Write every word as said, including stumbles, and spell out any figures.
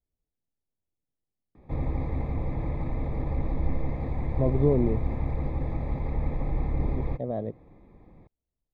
مبذول. عيب عليك.